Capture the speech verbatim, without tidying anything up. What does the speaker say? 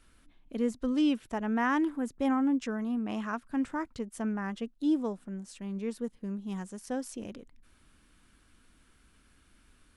It is believed that a man who has been on a journey may have contracted some magic evil from the strangers with whom he has associated.